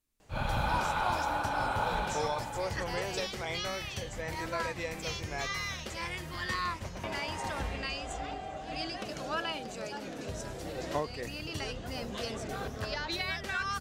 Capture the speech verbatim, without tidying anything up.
So of course, for me, let's find out when they are at the end of the match. Nice, organized, really all I enjoyed the place. Okay. I really like the ambience. We are